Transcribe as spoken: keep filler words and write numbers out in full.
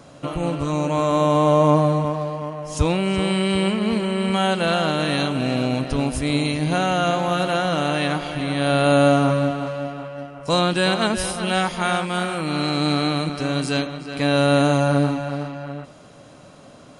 كبرى ثم لا يموت فيها ولا يحيا قد أفلح من تزكى